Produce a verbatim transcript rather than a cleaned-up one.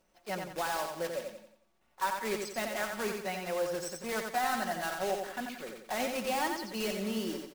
in wild living. After he had spent everything, there was a severe famine in that whole country, and he began to be in need